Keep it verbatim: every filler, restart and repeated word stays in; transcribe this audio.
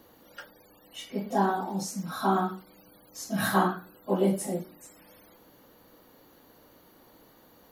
שקטה או שמחה, שמחה, עולצת.